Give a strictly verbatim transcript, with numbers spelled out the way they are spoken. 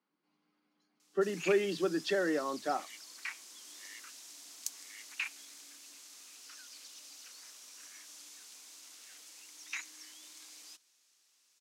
Pretty pleased with the cherry on top.